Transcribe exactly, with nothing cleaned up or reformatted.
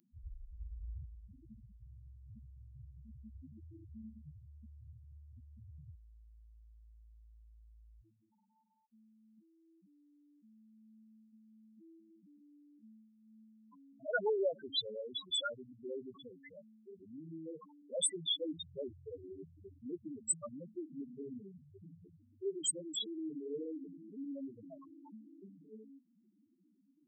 Whole record sales decided to build a tow truck for the New York Western States Boat Carrier, making its triumphant return. It was never seen in the world of any other.